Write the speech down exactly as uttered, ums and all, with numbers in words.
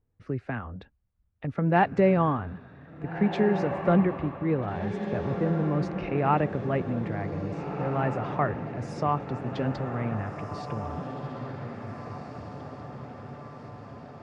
found. And from that day on, the creatures of Thunder Peak realized that within the most chaotic of lightning dragons, there lies a heart as soft as the gentle rain after the storm.